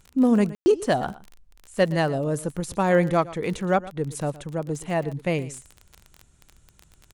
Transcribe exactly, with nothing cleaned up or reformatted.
Mona Ghita, said Nello, as the perspiring doctor interrupted himself to rub his head and face.